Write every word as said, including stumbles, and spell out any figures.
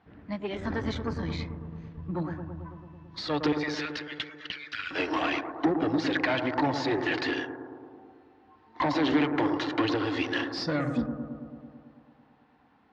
Na direção das explosões. Boa. Só tens exatamente uma oportunidade, Aloy. Poupa-me o sarcasmo e concentra-te. Consegues ver a ponte depois da ravina? Certo. Sim.